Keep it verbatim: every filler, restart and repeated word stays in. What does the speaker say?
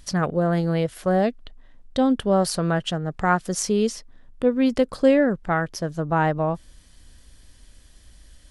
Let's not willingly afflict. Don't dwell so much on the prophecies, but read the clearer parts of the Bible.